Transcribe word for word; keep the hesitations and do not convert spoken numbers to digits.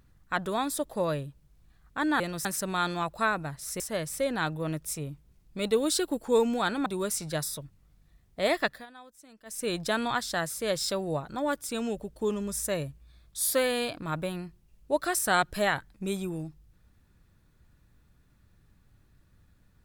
Adoa nso kɔe. Ana no sansema no akwa aba sɛ sei na agro no te. Mede wo hye kukuo mu a na made wasi gya so. Ɛyɛ kakra na wote nka sɛ gya no ahyɛ ase ɛhye wo a na watea mu kukuo no mu sɛ soe maben. Wo kasa pɛ a meyi wo.